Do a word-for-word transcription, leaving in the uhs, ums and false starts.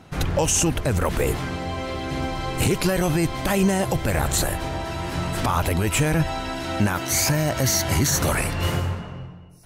Osud Evropy. Hitlerovy tajné operace. V pátek večer na C S History.